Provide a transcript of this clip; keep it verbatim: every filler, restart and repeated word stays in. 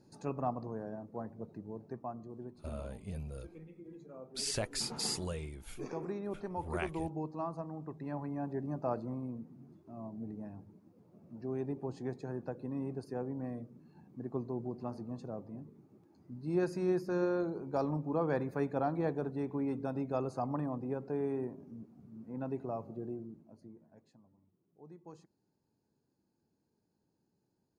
Uh, in the sex slave racket. जो ਇਹਦੀ ਪੁੱਛਗਿੱਛ 'ਚ ਹਜੇ ਤੱਕ ਇਹਨੇ ਇਹ ਦੱਸਿਆ ਵੀ ਮੈਂ ਮੇਰੇ ਕੋਲ ਦੋ ਬੋਤਲਾਂ ਸੀਗੀਆਂ ਸ਼ਰਾਬ ਦੀਆਂ ਜੀ। ਅਸੀਂ ਇਸ ਗੱਲ ਨੂੰ ਪੂਰਾ ਵੈਰੀਫਾਈ ਕਰਾਂਗੇ। ਅਗਰ ਜੇ ਕੋਈ ਇੱਦਾਂ ਦੀ ਗੱਲ ਸਾਹਮਣੇ ਆਉਂਦੀ ਆ ਤੇ ਇਹਨਾਂ ਦੇ ਖਿਲਾਫ ਜਿਹੜੀ ਅਸੀਂ ਐਕਸ਼ਨ ਲਵਾਂਗੇ ਉਹਦੀ ਪੁੱਛ